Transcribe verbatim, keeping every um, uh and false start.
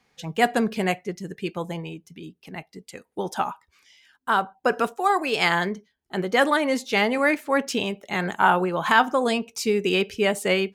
and get them connected to the people they need to be connected to. We'll talk. Uh, but before we end, and the deadline is January fourteenth, and uh, we will have the link to the A P S A